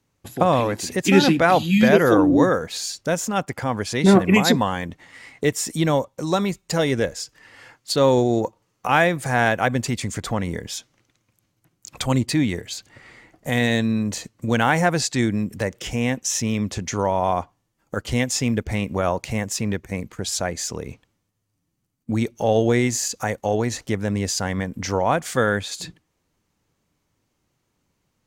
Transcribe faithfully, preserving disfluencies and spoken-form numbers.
Oh, it's painting. it's It is not a about better or beautiful work. worse. That's not the conversation No, in and it's my a mind. It's, you know, let me tell you this. So I've had, I've been teaching for twenty years, twenty-two years. And when I have a student that can't seem to draw or can't seem to paint well, can't seem to paint precisely, we always, I always give them the assignment, draw it first,